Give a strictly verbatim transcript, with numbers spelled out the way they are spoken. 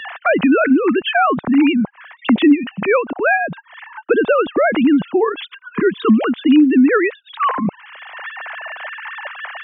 I do not know the child's name, continued the old lad, but as I was riding in the forest, I heard someone singing the merriest song.